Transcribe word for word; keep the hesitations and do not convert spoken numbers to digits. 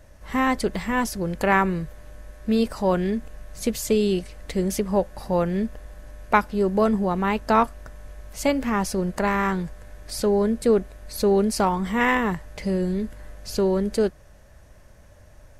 ห้าจุดห้าศูนย์ กรัมมีขน สิบสี่ถึงสิบหก ขนปักอยู่บนหัวไม้ก๊อกเส้นผ่าศูนย์กลาง ศูนย์จุดศูนย์สองห้า ถึง ศูนย์จุด